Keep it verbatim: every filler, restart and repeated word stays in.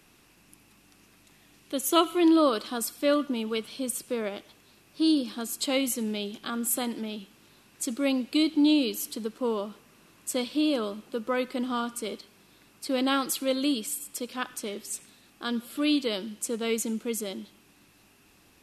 The sovereign Lord has filled me with his Spirit. He has chosen me and sent me to bring good news to the poor, to heal the brokenhearted, to announce release to captives and freedom to those in prison,